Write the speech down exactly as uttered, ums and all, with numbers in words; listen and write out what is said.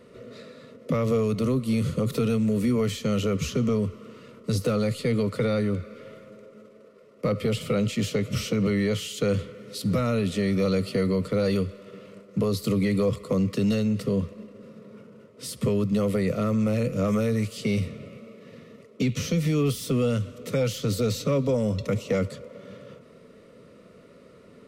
Paweł drugi, o którym mówiło się, że przybył z dalekiego kraju, papież Franciszek przybył jeszcze z bardziej dalekiego kraju, bo z drugiego kontynentu, z południowej Ameryki, i przywiózł też ze sobą, tak jak